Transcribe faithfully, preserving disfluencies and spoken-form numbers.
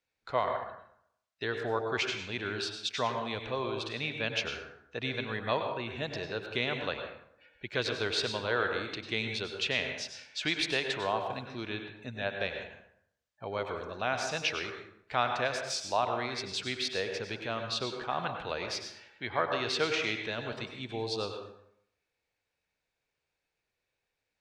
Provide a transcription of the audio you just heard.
Card. Therefore, Christian leaders strongly opposed any venture that even remotely hinted of gambling. Because of their similarity to games of chance, sweepstakes were often included in that ban. However, in the last century, contests, lotteries, and sweepstakes have become so commonplace, we hardly associate them with the evils of